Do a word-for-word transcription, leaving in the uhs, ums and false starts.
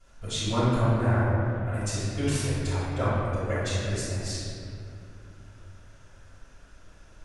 But she won't come now, and it is a good thing to have done with the wretched business.